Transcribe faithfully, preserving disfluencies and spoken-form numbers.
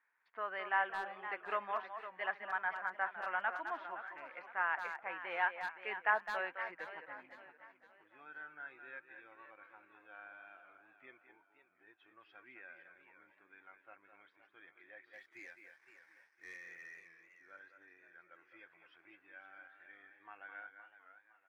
Esto del álbum de cromos de la Semana Santa ferrolana, ¿cómo surge esta, esta idea que tanto éxito está teniendo? Pues yo era una idea que llevaba barajando ya algún tiempo. De hecho, no sabía en el momento de lanzarme con esta historia que ya existía eh, en ciudades de Andalucía como Sevilla, Jerez, Málaga.